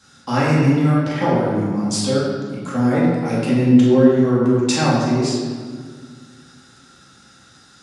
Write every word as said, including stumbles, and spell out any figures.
"I am in your power, you monster," he cried. "I can endure your brutalities."